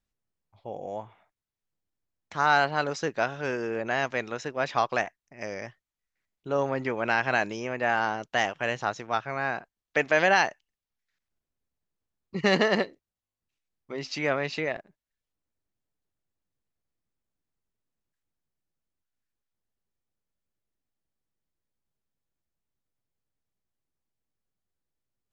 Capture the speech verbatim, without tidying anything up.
โหถ้าถ้ารู้สึกก็คือน่าจะเป็นรู้สึกว่าช็อกแหละเออโลกมันอยู่มานานขนาดนี้มันจะแตกภายในสามสิบวันข้างหน้าเป็นไปไม่ได้ไม่เชื่อไม่เชื่อ